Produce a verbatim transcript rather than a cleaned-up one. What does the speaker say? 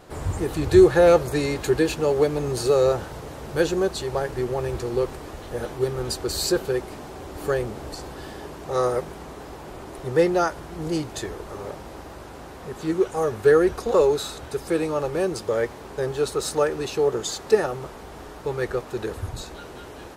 If you do have the traditional women's uh, measurements, you might be wanting to look at women-specific frames. Uh, you may not need to. Uh, if you are very close to fitting on a men's bike, then just a slightly shorter stem will make up the difference.